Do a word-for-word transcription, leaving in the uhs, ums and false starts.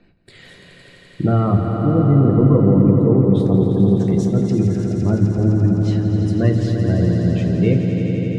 Na uvedenie dobrovoľníkov do stavu klinickej smrti majú použiť zmes najrôznejších liekov,